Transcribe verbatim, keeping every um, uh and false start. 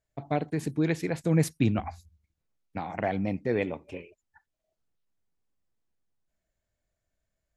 aparte, se pudiera decir hasta un spin-off, no, realmente de lo que